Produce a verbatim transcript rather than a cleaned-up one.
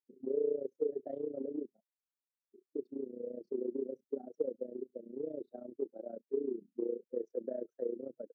वो ऐसे टाइम अलग ही था, कुछ नहीं है, सुबह की बस क्लास अटेंड करनी है, शाम को घर आते ही ऐसे बैक साइड में पढ़